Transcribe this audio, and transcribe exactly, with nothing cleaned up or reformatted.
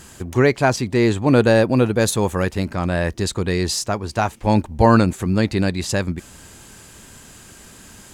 Great classic days, one of the one of the best so far, I think, on uh, Disco Days. That was Daft Punk, Burnin' from nineteen ninety-seven.